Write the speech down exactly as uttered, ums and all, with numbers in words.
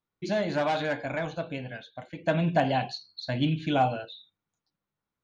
La cornisa és a base de carreus de pedres, perfectament tallats, seguint filades.